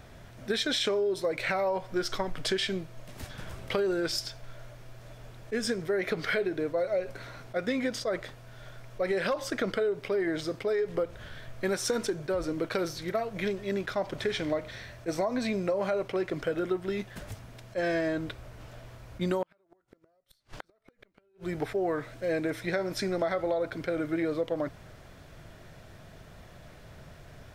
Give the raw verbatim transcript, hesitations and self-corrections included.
this just shows like how this competition playlist isn't very competitive. I, I I think it's like like it helps the competitive players to play it, but in a sense it doesn't, because you're not getting any competition. Like, as long as you know how to play competitively and you know how to work the maps, because I played competitively before, and if you haven't seen them, I have a lot of competitive videos up on my